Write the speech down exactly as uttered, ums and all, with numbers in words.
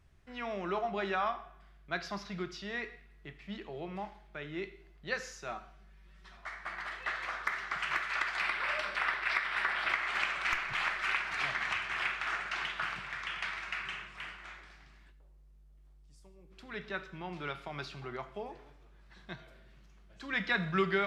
Laurent Breillat, Maxence Rigotier et puis Romain Paillet. Yes! Qui sont tous les quatre membres de la formation Blogueur Pro. Tous les quatre blogueurs.